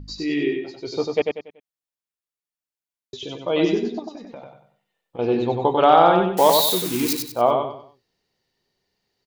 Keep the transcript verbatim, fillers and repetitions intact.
Se as pessoas querem investir no país, eles vão aceitar. Mas eles vão cobrar impostos sobre isso e tal.